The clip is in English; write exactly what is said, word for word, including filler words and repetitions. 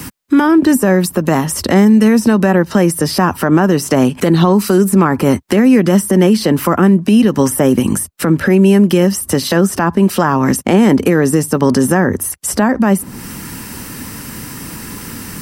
Mom deserves the best, and there's no better place to shop for Mother's Day than Whole Foods Market. They're your destination for unbeatable savings, from premium gifts to show-stopping flowers and irresistible desserts. Start by